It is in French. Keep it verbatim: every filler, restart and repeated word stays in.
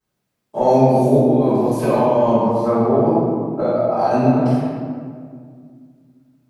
En gros, euh, pour faire, un- pour faire gros, euh, à Naples,